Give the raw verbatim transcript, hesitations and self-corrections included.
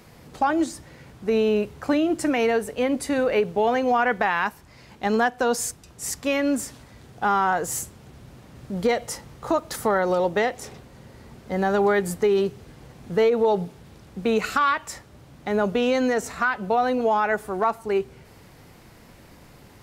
Plunge the cleaned tomatoes into a boiling water bath and let those skins uh, get cooked for a little bit. In other words, the, they will be hot, and they'll be in this hot boiling water for roughly